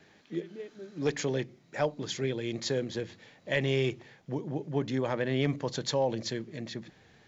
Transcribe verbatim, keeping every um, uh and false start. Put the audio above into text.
literally helpless, really, in terms of any. W- would you have any input at all into into